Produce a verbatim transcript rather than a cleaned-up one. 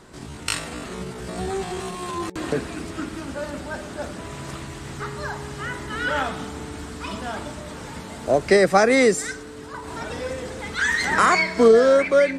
Oke, Faris. Apa ben?